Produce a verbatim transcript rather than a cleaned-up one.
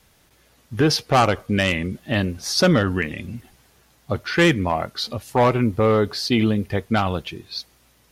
This product name and Simmering are trademarks of Freudenberg Sealing Technologies.